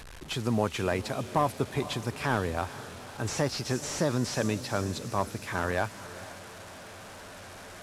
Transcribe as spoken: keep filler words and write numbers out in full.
pitch of the modulator above the pitch of the carrier and set it at seven semitones above the carrier.